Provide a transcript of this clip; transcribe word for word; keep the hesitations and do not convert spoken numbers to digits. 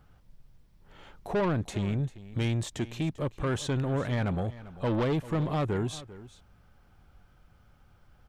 Quarantine means to keep a person or animal away from others